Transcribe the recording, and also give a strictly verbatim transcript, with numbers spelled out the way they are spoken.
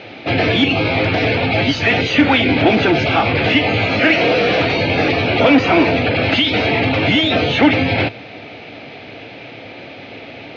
이번 이 시대 최고의 몸짱 스타 빛 원상우 비 이효리